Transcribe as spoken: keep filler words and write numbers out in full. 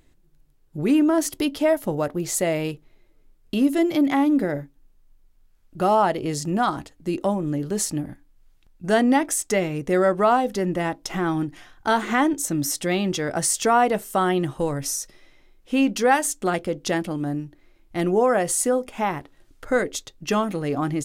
We must be careful what we say, even in anger. God is not the only listener. The next day there arrived in that town a handsome stranger astride a fine horse. He dressed like a gentleman, and wore a silk hat perched jauntily on his